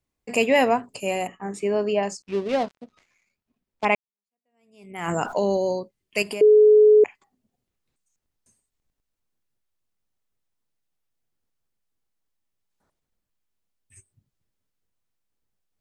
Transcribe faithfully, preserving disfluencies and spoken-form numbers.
que llueva, que han sido días lluviosos, para que no te dañe nada o te quede.